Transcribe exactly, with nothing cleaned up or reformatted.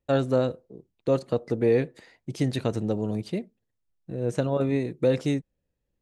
tarzda dört katlı bir ev. İkinci katında bununki. Ee, sen o evi belki